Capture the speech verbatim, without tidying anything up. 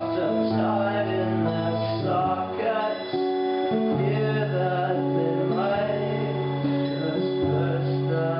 Sometime in the sockets, hear that thin light just burst out.